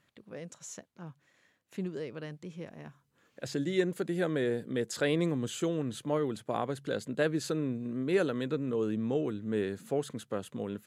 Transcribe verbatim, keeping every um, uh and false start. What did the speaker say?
det kunne være interessant at finde ud af, hvordan det her er. Altså lige inden for det her med, med træning og motion, småøvelser på arbejdspladsen, der er vi sådan mere eller mindre nået i mål med forskningsspørgsmålene.